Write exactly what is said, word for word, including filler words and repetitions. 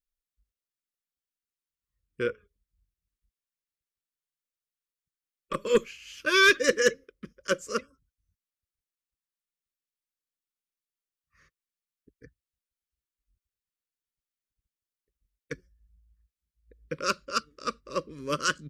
Ja. Oh, schön. Also Oh Mann.